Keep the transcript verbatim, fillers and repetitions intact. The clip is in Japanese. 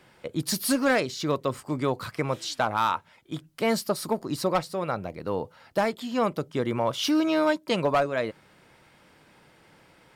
いつつぐらい仕事副業を掛け持ちしたら一見するとすごく忙しそうなんだけど、大企業の時よりも収入は いってんご 倍ぐらいで